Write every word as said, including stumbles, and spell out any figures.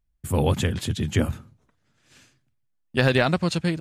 få overtalt til det job. Jeg havde de andre på tapetet.